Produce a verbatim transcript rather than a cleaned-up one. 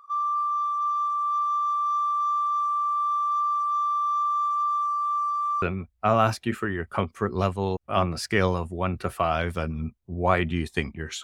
And I'll ask you for your comfort level on the scale of one to five, and why do you think you're